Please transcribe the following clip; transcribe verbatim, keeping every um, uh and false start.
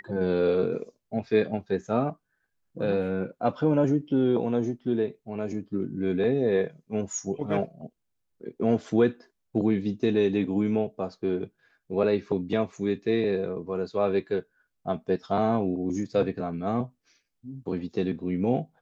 Euh, on fait, on fait ça. Ouais. Euh, après, on ajoute le, on ajoute le lait. On ajoute le, le lait et on, fou- Ok. on, on fouette pour éviter les, les grumeaux parce que voilà, il faut bien fouetter, euh, voilà, soit avec euh, un pétrin ou juste avec la main pour éviter les grumeaux.